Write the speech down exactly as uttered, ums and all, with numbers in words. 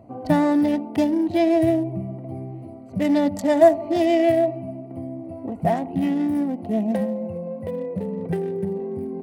Tonic and gin. It's been a tough year without you again.